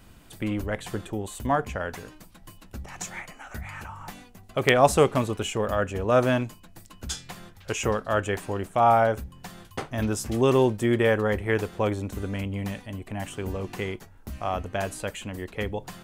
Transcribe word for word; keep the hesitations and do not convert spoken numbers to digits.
be Rexford Tools Smart Charger. That's right, another add-on. Okay, also it comes with a short R J eleven, a short R J forty-five, and this little doodad right here that plugs into the main unit, and you can actually locate uh, the bad section of your cable.